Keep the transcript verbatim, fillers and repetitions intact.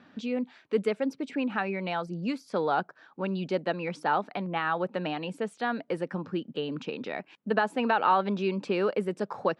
June, the difference between how your nails used to look when you did them yourself and now with the Mani system is a complete game changer. The best thing about Olive and June too is it's a quick